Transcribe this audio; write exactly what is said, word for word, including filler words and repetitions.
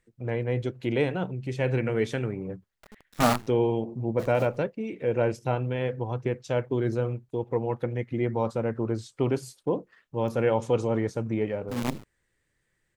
नए नए जो किले हैं ना उनकी शायद रिनोवेशन हुई है। हाँ। तो वो बता रहा था कि राजस्थान में बहुत ही अच्छा टूरिज्म को प्रमोट करने के लिए बहुत सारा टूरिस्ट टूरिस्ट को बहुत सारे ऑफर्स और ये सब दिए जा रहे हैं।